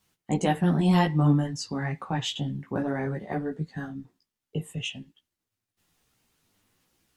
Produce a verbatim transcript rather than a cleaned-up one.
I definitely had moments where I questioned whether I would ever become efficient.